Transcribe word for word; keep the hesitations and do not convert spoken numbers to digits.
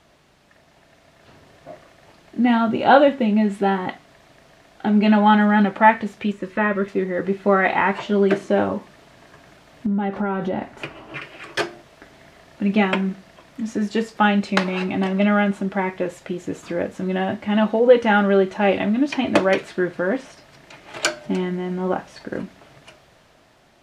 Now the other thing is that I'm going to want to run a practice piece of fabric through here before I actually sew my project. But again, this is just fine-tuning, and I'm going to run some practice pieces through it. So I'm going to kind of hold it down really tight. I'm going to tighten the right screw first, and then the left screw.